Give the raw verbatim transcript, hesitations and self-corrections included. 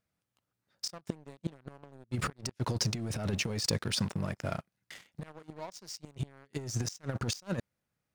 something that, you know, normally would be pretty difficult to do without a joystick or something like that. Now, what you also see in here is the center percentage.